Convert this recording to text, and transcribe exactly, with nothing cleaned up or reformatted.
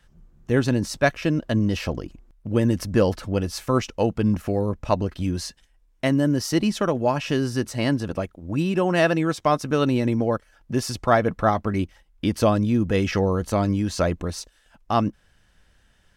There's an inspection initially when it's built, when it's first opened for public use. And then the city sort of washes its hands of it. Like, we don't have any responsibility anymore. This is private property. It's on you, Bayshore. It's on you, Cypress. Um,